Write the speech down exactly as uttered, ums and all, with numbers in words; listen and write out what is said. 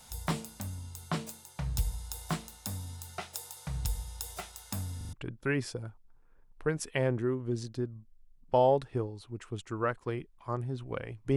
Brisa. Prince Andrew visited Bald Hills, which was directly on his way.